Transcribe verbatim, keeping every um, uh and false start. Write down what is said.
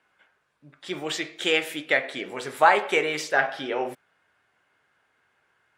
que você quer ficar aqui, você vai querer estar aqui.